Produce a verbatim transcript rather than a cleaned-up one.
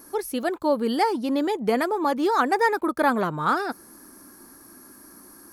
ஒரு சிவன் கோவில்ல இனிமே தினமும் மதியம் அன்னதானம் குடுக்கறாங்களாமா?